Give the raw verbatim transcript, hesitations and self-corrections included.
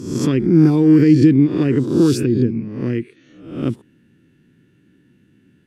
Like, no, they didn't. Like, of course they didn't. Like, of